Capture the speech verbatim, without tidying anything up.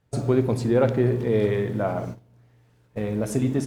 se puede considerar que eh, la, eh, las élites